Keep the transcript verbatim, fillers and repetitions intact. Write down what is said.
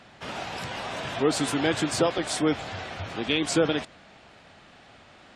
Of course, as we mentioned, Celtics with the game seven.